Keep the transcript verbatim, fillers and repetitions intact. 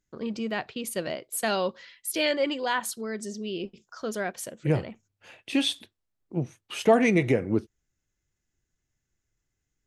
do that piece of it. So Stan, any last words as we close our episode for yeah. today? Just starting again with